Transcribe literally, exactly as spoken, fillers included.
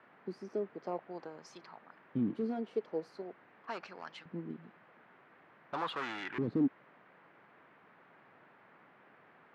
不是政府照顾的系统嘛，嗯，就算去投诉，他也可以完全不理你。那么所以，如果是